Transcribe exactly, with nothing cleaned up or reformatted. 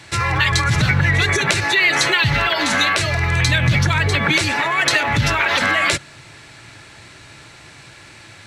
Like look at the dead snot nose, nigga. Never tried to be hard, never tried to play.